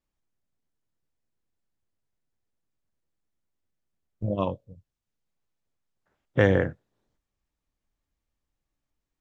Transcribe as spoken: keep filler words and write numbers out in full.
Uau. É,